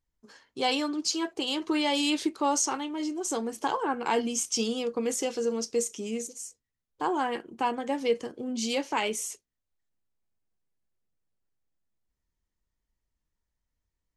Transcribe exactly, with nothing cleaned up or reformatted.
E aí eu não tinha tempo e aí ficou só na imaginação. Mas tá lá a listinha, eu comecei a fazer umas pesquisas. Tá lá, tá na gaveta. Um dia faz.